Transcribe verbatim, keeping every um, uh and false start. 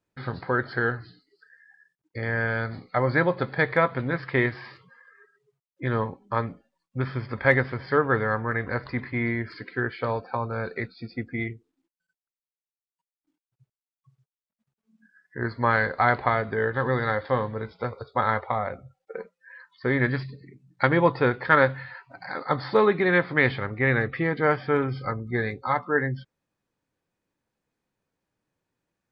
different ports here, and I was able to pick up, in this case, you know, on this is the Pegasus server there. I'm running F T P, Secure Shell, Telnet, H T T P. Here's my iPod there. Not really an iPhone, but it's it's my iPod. But, so you know, just I'm able to kind of I'm slowly getting information. I'm getting I P addresses. I'm getting operating